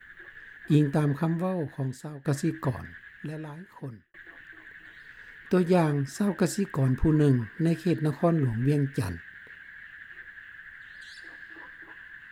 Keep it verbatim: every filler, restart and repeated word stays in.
อิงตามคำเว้าของชาวกสิกรและหลายคนตัวอย่างชาวกสิกรผู้หนึ่งในเขตนครหลวงเวียงจันทน์